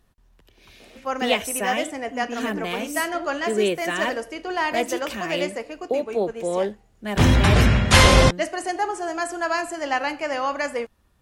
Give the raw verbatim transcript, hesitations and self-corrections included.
Informe de actividades en el Teatro Metropolitano con la asistencia de los titulares de los poderes ejecutivo y judicial. Les presentamos además un avance del arranque de obras de